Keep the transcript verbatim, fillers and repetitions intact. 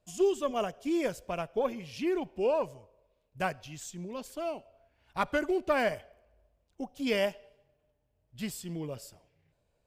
usa Malaquias para corrigir o povo da dissimulação. A pergunta é, o que é dissimulação?